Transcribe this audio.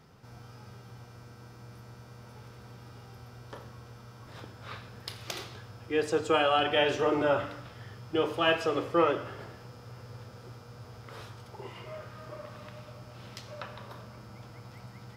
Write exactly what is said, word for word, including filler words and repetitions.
I guess that's why a lot of guys run the no flats on the front.